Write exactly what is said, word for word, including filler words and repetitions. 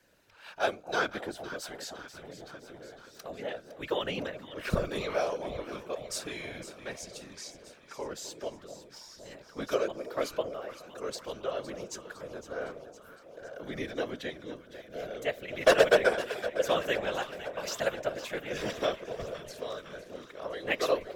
Um, no, because we've got some exciting news. Oh yeah, we got an email. We got an email. We've got two messages. Correspondence. Yeah, we've got a correspondence. Correspondence. We need to kind of. Um, uh, we need another jingle. Um, Definitely need another jingle. That's one thing we're lacking. I still haven't done the trivia. That's fine. I mean, next week.